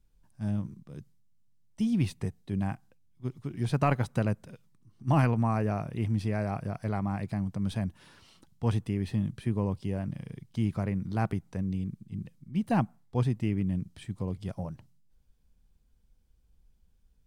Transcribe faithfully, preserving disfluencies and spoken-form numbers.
tiivistettynä, jos sä tarkastelet maailmaa ja ihmisiä ja, ja elämää ikään kuin tämmöisen positiivisen psykologian kiikarin läpitte, niin, niin mitä positiivinen psykologia on?